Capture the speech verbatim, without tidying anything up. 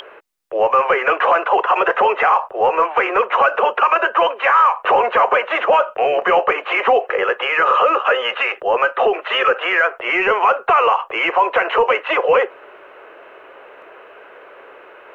我们未能穿透他们的装甲，我们未能穿透他们的装甲，装甲被击穿，目标被击中，给了敌人狠狠一击，我们痛击了敌人，敌人完蛋了，敌方战车被击毁。